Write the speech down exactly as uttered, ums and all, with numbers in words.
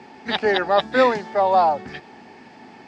My feeling fell out.